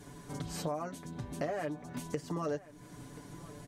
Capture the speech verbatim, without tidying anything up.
salt and small